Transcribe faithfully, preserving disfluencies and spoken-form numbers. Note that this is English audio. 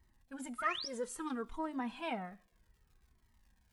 It was exactly as if someone were pulling my hair.